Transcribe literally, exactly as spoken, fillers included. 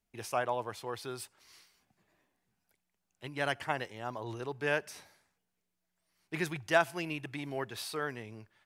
to cite all of our sources. And yet I kind of am a little bit. Because we definitely need to be more discerning